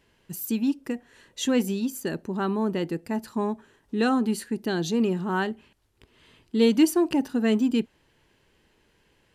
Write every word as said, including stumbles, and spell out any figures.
civiques choisissent pour un mandat de quatre ans lors du scrutin général les deux cent quatre-vingt-dix députés